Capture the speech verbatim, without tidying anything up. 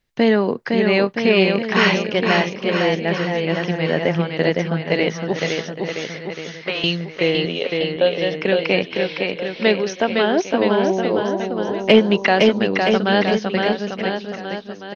Pero creo que, ay, es que las que las, las hormigas quimeras de Hunter de Hunter es uf, uf, veinte, diez. Entonces creo que creo que me gusta más, me gusta más, en mi caso me gusta más las hormigas.